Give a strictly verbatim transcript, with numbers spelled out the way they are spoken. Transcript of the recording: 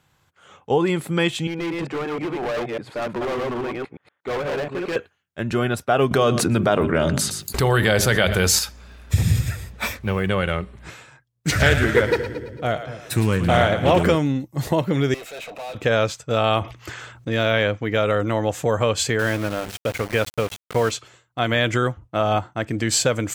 All the information you need to join our giveaway is found below the link. Go ahead and click it and join us Battle Gods in the Battlegrounds. Don't worry, guys. I got this. No, wait. No, I don't. Andrew, go. All right. Too late. All right. Welcome, welcome to the official podcast. Uh, yeah, we got our normal four hosts here, and then a special guest host, of course. I'm Andrew. Uh, I can do seven